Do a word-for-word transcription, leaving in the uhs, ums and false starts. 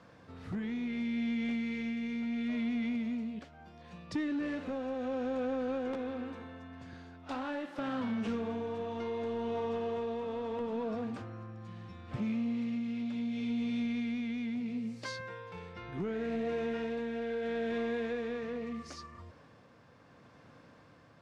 freed, delivered, I found joy, peace, grace.